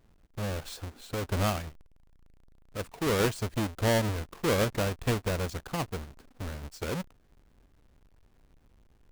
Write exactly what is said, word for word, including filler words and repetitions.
Yes, so can I. Of course, if you'd call me a crook, I'd take that as a compliment, Rand said.